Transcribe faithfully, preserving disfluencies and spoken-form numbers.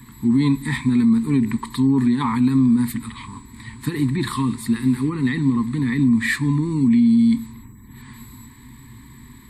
وبين احنا لما نقول الدكتور يعلم ما في الارحام. فرق كبير خالص، لان اولا علم ربنا علم شمولي